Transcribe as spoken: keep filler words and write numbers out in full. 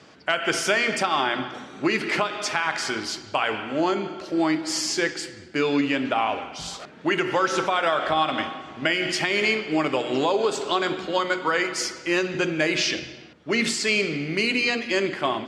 At the same time, we've cut taxes by one point six billion dollars. We diversified our economy, maintaining one of the lowest unemployment rates in the nation. We've seen median income